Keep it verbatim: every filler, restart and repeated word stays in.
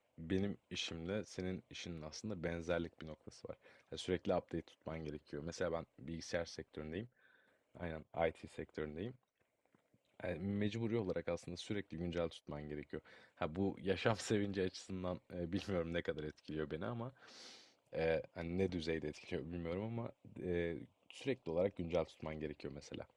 benim işimle senin işinin aslında benzerlik bir noktası var. Yani sürekli update tutman gerekiyor. Mesela ben bilgisayar sektöründeyim. Aynen I T sektöründeyim. Yani mecburi olarak aslında sürekli güncel tutman gerekiyor. Ha bu yaşam sevinci açısından e, bilmiyorum ne kadar etkiliyor beni ama e, hani ne düzeyde etkiliyor bilmiyorum ama e, sürekli olarak güncel tutman gerekiyor mesela.